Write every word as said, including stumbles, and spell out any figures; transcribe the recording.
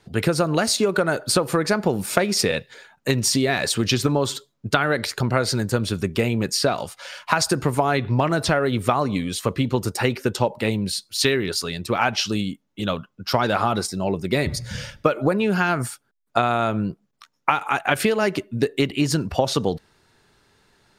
Because unless you're going to... So, for example, Faceit in C S, which is the most direct comparison in terms of the game itself, has to provide monetary values for people to take the top games seriously and to actually, you know, try their hardest in all of the games. But when you have... Um, I, I feel like th- it isn't possible